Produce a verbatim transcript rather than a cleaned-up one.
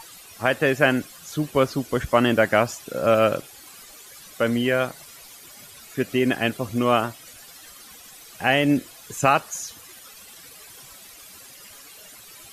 Heute ist ein super, super spannender Gast äh, bei mir, für den einfach nur ein Satz